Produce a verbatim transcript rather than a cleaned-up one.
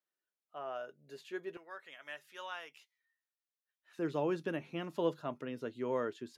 uh, distributed working. I mean, I feel like there's always been a handful of companies like yours who